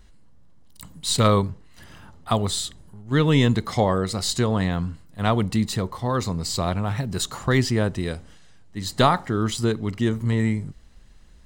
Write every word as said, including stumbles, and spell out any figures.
So I was really into cars. I still am. And I would detail cars on the side. And I had this crazy idea. These doctors that would give me